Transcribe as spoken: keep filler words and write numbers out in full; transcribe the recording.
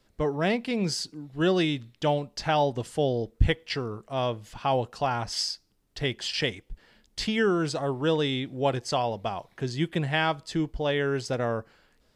But rankings really don't tell the full picture of how a class takes shape. Tiers are really what it's all about, because you can have two players that are